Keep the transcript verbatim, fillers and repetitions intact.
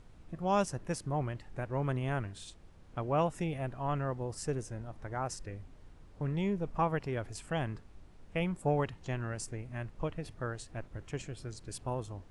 It was at this moment that Romanianus, a wealthy and honorable citizen of Tagaste, who knew the poverty of his friend, came forward generously and put his purse at Patricius's disposal.